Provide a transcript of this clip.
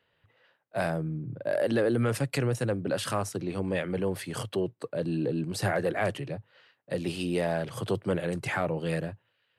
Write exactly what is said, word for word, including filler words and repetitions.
لما نفكر مثلا بالأشخاص اللي هم يعملون في خطوط المساعدة العاجلة اللي هي الخطوط منع الانتحار وغيره،